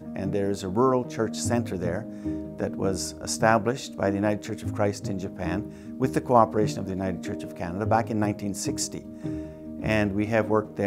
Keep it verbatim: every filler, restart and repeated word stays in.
And there's a rural church center there that was established by the United Church of Christ in Japan with the cooperation of the United Church of Canada back in nineteen sixty. And we have worked there